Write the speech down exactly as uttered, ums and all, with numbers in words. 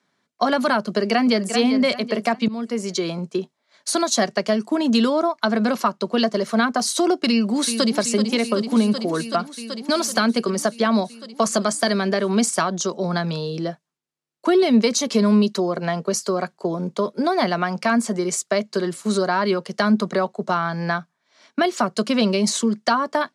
Ho lavorato per grandi aziende e per capi molto esigenti. Sono certa che alcuni di loro avrebbero fatto quella telefonata solo per il gusto di far sentire qualcuno in colpa, nonostante, come sappiamo, possa bastare mandare un messaggio o una mail. Quello invece che non mi torna in questo racconto non è la mancanza di rispetto del fuso orario che tanto preoccupa Anna, ma il fatto che venga insultata